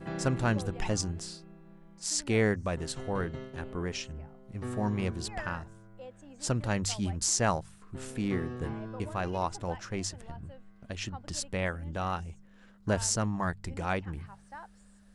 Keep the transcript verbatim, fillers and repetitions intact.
Sometimes the peasants, scared by this horrid apparition, inform me of his path. Sometimes he himself, who feared that if I lost all trace of him, I should despair and die, left some mark to guide me.